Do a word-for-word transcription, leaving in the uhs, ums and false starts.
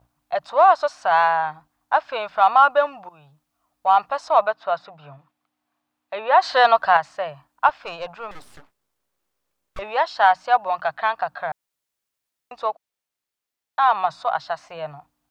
Etwa so saa afen frama bembui wan pese obeto aso biom. Ewia hye no ka se afen edrum su. Ewia hye ase abon kakran kakra. Nto ama so ahyase no.